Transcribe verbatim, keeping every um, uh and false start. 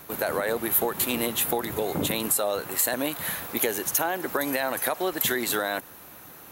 with that Ryobi fourteen inch forty volt chainsaw that they sent me, because it's time to bring down a couple of the trees around.